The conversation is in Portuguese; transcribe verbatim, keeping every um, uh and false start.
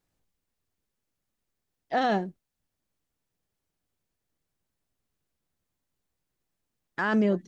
Ah, ah, meu